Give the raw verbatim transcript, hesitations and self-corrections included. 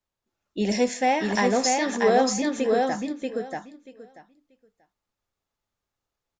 Il réfère, Il réfère à l'ancien joueur, joueur Bill Pecota.